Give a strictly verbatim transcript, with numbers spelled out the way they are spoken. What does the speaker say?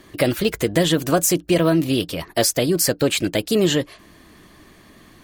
Конфликты даже в двадцать первом веке остаются точно такими же,